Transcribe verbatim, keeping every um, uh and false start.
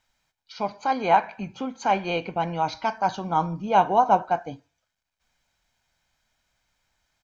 Sortzaileak itzultzaileek baino askatasun handiagoa daukate.